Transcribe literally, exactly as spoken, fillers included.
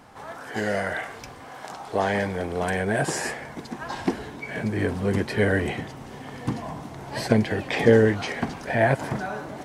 Here are lion and lioness, and the obligatory center carriage path.